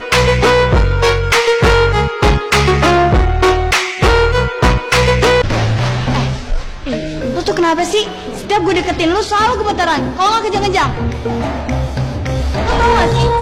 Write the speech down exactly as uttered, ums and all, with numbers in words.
Lu tuh kenapa sih? Setiap gue deketin lu selalu gemeteran. Kalau nggak kejang-kejang. Lu tau gak sih?